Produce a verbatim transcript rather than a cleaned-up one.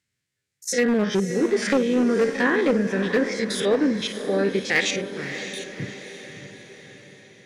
Це можуть бути, скажімо, деталі, не завжди зафіксовані чіткою дитячою пам'яттю.